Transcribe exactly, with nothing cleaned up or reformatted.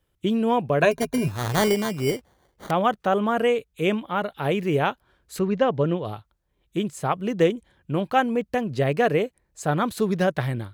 ᱤᱧ ᱱᱚᱶᱟ ᱵᱟᱰᱟᱭ ᱠᱟᱛᱮᱧ ᱦᱟᱦᱟᱲᱟ ᱞᱮᱱᱟ ᱡᱮ ᱥᱟᱶᱟᱨ ᱛᱟᱞᱢᱟ ᱨᱮ ᱮᱢ ᱟᱨ ᱟᱭ ᱨᱮᱭᱟᱜ ᱥᱩᱵᱤᱫᱷᱟ ᱵᱟᱹᱱᱩᱜᱼᱟ ᱾ ᱤᱧ ᱥᱟᱵ ᱞᱤᱫᱟᱹᱧ ᱱᱚᱝᱠᱟᱱ ᱢᱤᱫᱴᱟᱝ ᱡᱟᱭᱜᱟ ᱨᱮ ᱥᱟᱱᱟᱢ ᱥᱩᱵᱤᱫᱷᱟ ᱛᱟᱦᱮᱱᱟ ᱾